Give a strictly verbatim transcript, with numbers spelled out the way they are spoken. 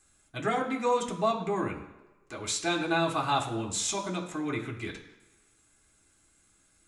And round he goes to Bob Doran, that was standing out for half a one, sucking up for what he could get.